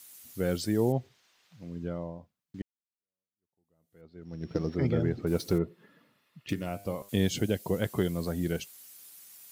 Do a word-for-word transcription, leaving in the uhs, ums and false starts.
verzió, ugye a azért mondjuk el az ő nevét, hogy ezt ő csinálta, és hogy ekkor, ekkor jön az a híres